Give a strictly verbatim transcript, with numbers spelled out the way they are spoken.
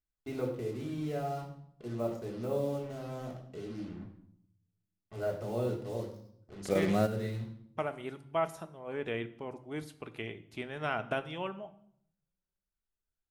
sí lo quería, el Barcelona, el... O sea, todo, todo. El Es Real que Madrid. para mí el Barça no debería ir por Wirtz porque tienen a Dani Olmo